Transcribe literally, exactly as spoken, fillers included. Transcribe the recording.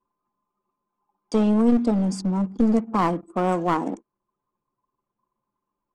They went on a smoke in the pipe for a while.